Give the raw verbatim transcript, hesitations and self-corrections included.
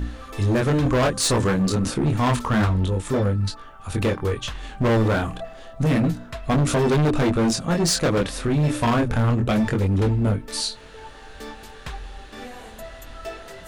Eleven bright sovereigns and three half-crowns or florins, I forget which, rolled out. Then, unfolding the papers, I discovered three five-pound Bank of England notes.